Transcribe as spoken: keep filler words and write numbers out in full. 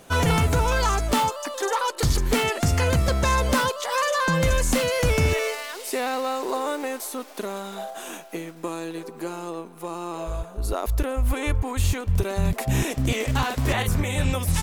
Тело ломит с утра и болит голова. Завтра выпущу трек и опять минус.